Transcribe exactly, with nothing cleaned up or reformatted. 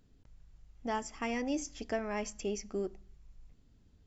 does Hainanese Chicken Rice taste good